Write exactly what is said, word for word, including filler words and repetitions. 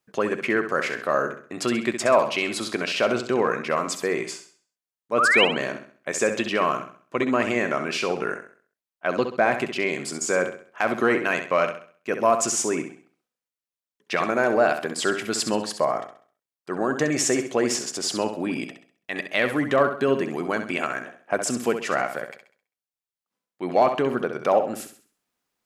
play the peer pressure card until you could tell James was going to shut his door in John's face. "Let's go, man," I said to John, putting my hand on his shoulder. I looked back at James and said, "Have a great night, bud. Get lots of sleep." John and I left in search of a smoke spot. There weren't any safe places to smoke weed, and every dark building we went behind had some foot traffic. We walked over to the Dalton...